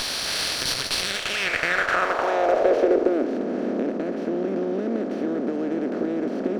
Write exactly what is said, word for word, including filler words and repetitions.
is mechanically and anatomically inefficient at best. It actually limits your ability to create escape